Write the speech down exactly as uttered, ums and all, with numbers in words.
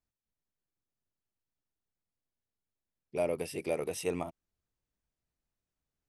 Claro que sí, claro que sí, hermano.